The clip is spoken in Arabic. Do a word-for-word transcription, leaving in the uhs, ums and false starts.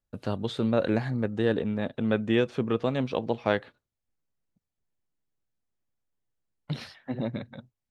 انت هتبص الم... الناحيه الماديه، لان الماديات في بريطانيا مش افضل حاجه.